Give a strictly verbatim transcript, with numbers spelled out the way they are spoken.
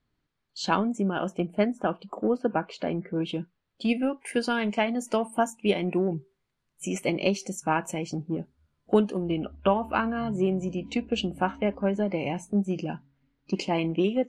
Schauen Sie mal aus dem Fenster auf die große Backsteinkirche. Die wirkt für so ein kleines Dorf fast wie ein Dom. Sie ist ein echtes Wahrzeichen hier. Rund um den Dorfanger sehen Sie die typischen Fachwerkhäuser der ersten Siedler. Die kleinen Wege